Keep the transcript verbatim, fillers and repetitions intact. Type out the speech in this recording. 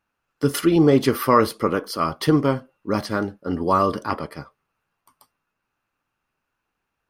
The three major forest products are timber, rattan and wild abaca.